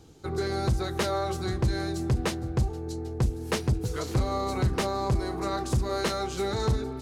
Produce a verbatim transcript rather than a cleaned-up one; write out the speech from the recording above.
Каждый день, в которой главный враг своя жизнь.